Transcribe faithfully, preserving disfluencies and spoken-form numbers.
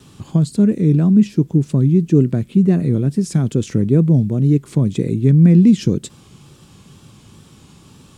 خواستار اعلام شکوفایی جلبکی در ایالت ساوت استرالیا به عنوان یک فاجعه ملی شد.